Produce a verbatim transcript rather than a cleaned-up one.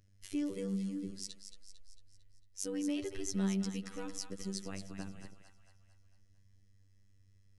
feel ill-used. So he made up his mind to be cross with his wife about it.